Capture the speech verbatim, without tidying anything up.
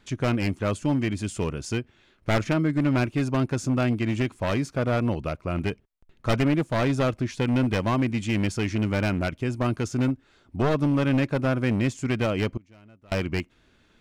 Çıkan enflasyon verisi sonrası, Perşembe günü Merkez Bankası'ndan gelecek faiz kararına odaklandı. Kademeli faiz artışlarının devam edeceği mesajını veren Merkez Bankası'nın bu adımları ne kadar ve ne sürede yapacağına dair beklenti